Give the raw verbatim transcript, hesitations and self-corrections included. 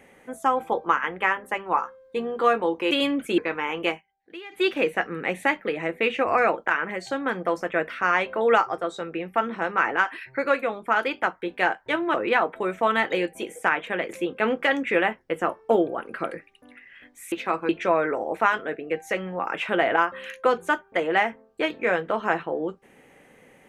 修復晚間精華，應該冇記先字嘅名嘅。呢一支其實唔 exactly 係 facial oil， 但係詢問度實在太高啦，我就順便分享埋啦。佢個用法有啲特別㗎，因為水油配方咧，你要擠晒出嚟先，咁跟住咧你就熬勻佢，試錯佢再攞翻裏邊嘅精華出嚟啦。個質地咧一樣都係好